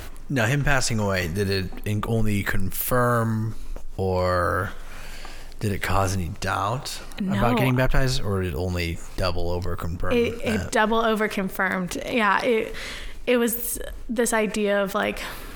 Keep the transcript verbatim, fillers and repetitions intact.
Now, him passing away, did it only confirm or did it cause any doubt no. about getting baptized, or did it only double over confirm? It, it double over confirmed. Yeah, it it was this idea of like,